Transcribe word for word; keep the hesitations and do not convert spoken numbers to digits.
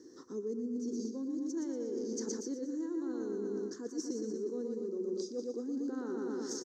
아 왠지 이번 회차에 이 잡지를 사야만 가질 수 있는 물건이고 너무 귀엽고 하니까